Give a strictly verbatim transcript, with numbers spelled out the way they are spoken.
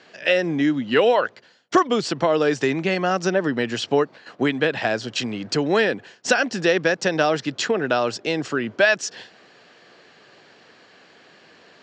and New York. For boosted parlays, the in-game odds on every major sport, WynnBET has what you need to win. Sign up today, bet ten dollars, get two hundred dollars in free bets.